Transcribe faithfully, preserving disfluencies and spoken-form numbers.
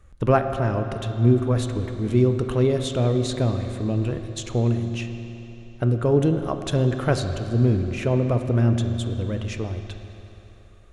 The black cloud that had moved westward revealed the clear, starry sky from under its torn edge, and the golden, upturned crescent of the moon shone above the mountains with a reddish light.